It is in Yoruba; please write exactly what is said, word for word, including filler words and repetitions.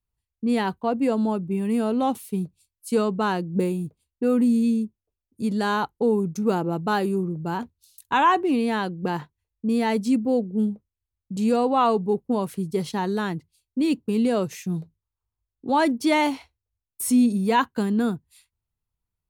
ni àkọ́bí ọmọbìnrin Ọlọ́fin ti ọba àgbẹ̀yìn lórí ìlà Oòduà bàbá Yorùbá. Arábìnrin àgbà ni Ajíbógun, the Ọwá Obòkun of Ìjẹ̀ṣà Land ní ìpínlẹ̀ Ọ̀ṣun. Wọ́n jẹ́ ti ìyá kan náà.